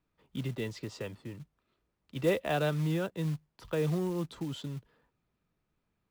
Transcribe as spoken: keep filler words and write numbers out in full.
i det danske samfund. I dag er der mere end tre hundrede tusind